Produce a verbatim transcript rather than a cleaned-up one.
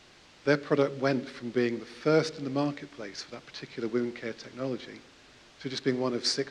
Their product went from being the first in the marketplace for that particular wound care technology to just being one of six